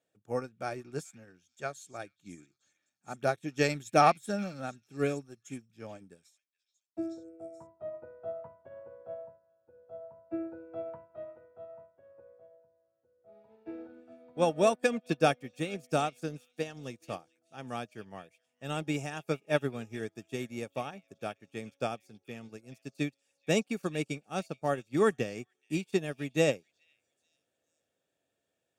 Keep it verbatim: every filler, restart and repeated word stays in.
supported by listeners just like you. I'm Doctor James Dobson, and I'm thrilled that you've joined us. Well, welcome to Doctor James Dobson's Family Talk. I'm Roger Marsh, and on behalf of everyone here at the J D F I, the Doctor James Dobson Family Institute, thank you for making us a part of your day each and every day.